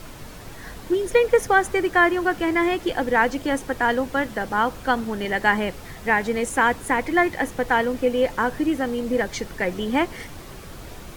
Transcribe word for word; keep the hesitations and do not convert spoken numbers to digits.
Queensland के स्वास्थ्य अधिकारियों का कहना है कि अब राज्य के अस्पतालों पर दबाव कम होने लगा है। राज्य ने सात सैटेलाइट अस्पतालों के लिए आखिरी जमीन भी रक्षित कर ली है,